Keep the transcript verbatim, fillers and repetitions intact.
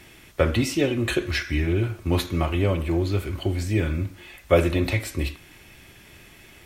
Beim diesjährigen Krippenspiel mussten Maria und Josef improvisieren, weil sie den Text nicht